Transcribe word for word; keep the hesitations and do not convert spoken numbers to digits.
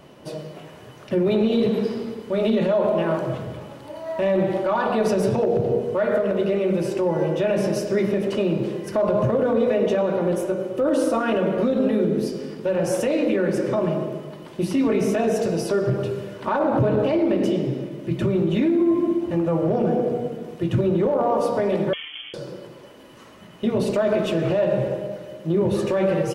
And we need, we need help now. And God gives us hope right from the beginning of the story. In Genesis three fifteen, it's called the Proto-Evangelicum. It's the first sign of good news that a Savior is coming. You see what he says to the serpent. I will put enmity between you and the woman, between your offspring and hers. He will strike at your head, and you will strike at his